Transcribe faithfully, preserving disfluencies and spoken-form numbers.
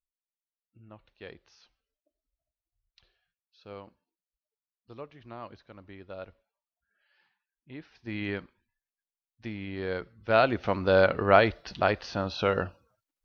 not gates. So the logic now is going to be that if the the value from the right light sensor